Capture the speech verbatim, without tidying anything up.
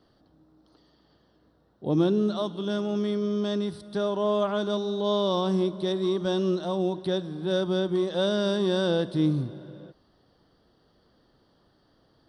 ومن أظلم ممن افترى على الله كذبا أو كذب بآياته